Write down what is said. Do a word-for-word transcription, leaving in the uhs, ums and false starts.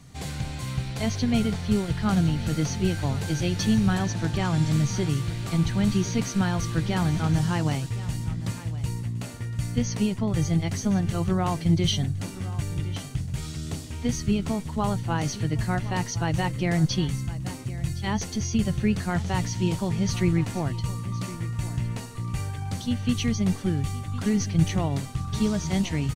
Estimated fuel economy for this vehicle is eighteen miles per gallon in the city, and twenty-six miles per gallon on the highway. This vehicle is in excellent overall condition. This vehicle qualifies for the Carfax buyback guarantee. Ask to see the free Carfax Vehicle History Report. Key features include cruise control, keyless entry,